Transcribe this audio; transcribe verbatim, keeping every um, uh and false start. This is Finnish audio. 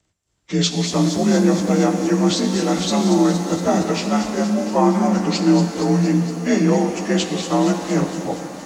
Keskustan puheenjohtaja Juha Sipilä sanoo, että päätös lähteä mukaan hallitusneuvotteluihin ei ollut keskustalle helppo.